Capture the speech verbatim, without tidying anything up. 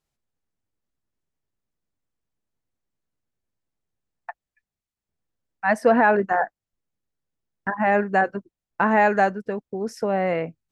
Mas sua realidade, a realidade, do- a realidade do teu curso é